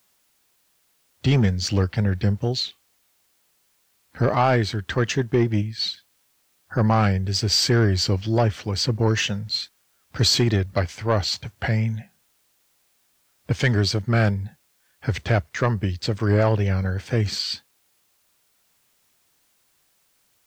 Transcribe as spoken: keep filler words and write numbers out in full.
Demons lurk in her dimples. Her eyes are tortured babies. Her mind is a series of lifeless abortions preceded by thrusts of pain. The fingers of men have tapped drumbeats of reality on her face.